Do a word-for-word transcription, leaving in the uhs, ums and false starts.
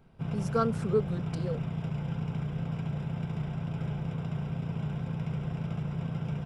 He's gone through a good deal.